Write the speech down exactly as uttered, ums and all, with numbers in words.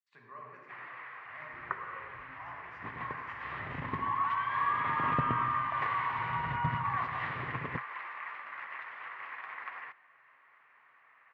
and grow with you, and your world can always